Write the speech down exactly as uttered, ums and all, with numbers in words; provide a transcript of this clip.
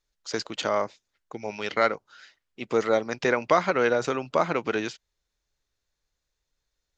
Se escuchaba como muy raro. Y pues realmente era un pájaro, era solo un pájaro, pero ellos